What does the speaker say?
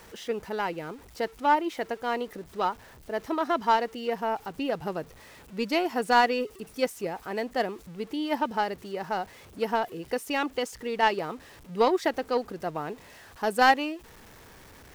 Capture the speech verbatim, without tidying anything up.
शृङ्खलायां चत्वारि शतकानि कृत्वा प्रथमः भारतीयः अपि अभवत्। विजय हज़ारे इत्यस्य अनन्तरं द्वितीयः भारतीयः यः एकस्यां टेस्ट् क्रीडायां द्वौ शतकौ कृतवान्। हज़ारे